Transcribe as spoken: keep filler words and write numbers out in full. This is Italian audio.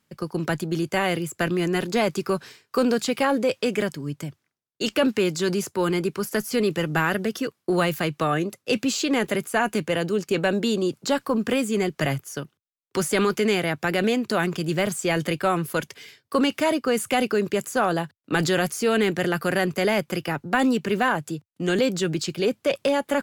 ecocompatibilità e risparmio energetico, con docce calde e gratuite. Il campeggio dispone di postazioni per barbecue, wifi point e piscine attrezzate per adulti e bambini già compresi nel prezzo. Possiamo ottenere a pagamento anche diversi altri comfort, come carico e scarico in piazzola, maggiorazione per la corrente elettrica, bagni privati, noleggio biciclette e attrazioni